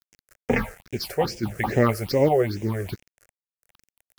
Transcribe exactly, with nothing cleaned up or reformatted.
It's twisted because it's always going to